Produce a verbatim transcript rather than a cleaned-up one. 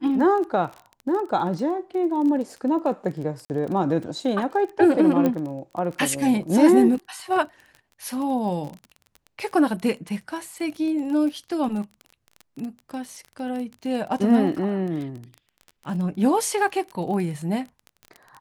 うん。なんかなんかアジア系があんまり少なかった気がする。まあ、で、私田あ、舎行ったっていうのもあうんうんうん。るけどあるけ確かど、に、そうですね、ね。昔はそう、結構なんかで出稼ぎの人はむ昔からいて、あとなんうんか、うん。あの、養子が結構多いですね。